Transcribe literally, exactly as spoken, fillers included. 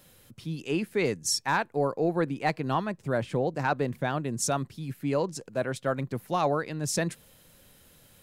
P aphids at or over the economic threshold have been found in some pea fields that are starting to flower in the central